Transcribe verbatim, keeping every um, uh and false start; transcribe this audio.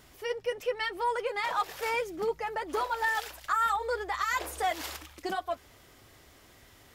Fun kunt je mij volgen hè, op Facebook en bij Dommeland. Ah, onder de uitzend knop op